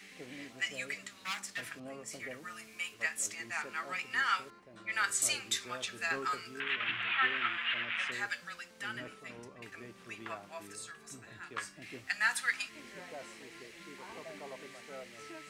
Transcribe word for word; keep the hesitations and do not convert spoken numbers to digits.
that you can do lots of different things here to really make that stand out. Now, right now, you're not seeing too much of that on the you haven't really done anything to make them leap up off the surface of the hats. And that's where he...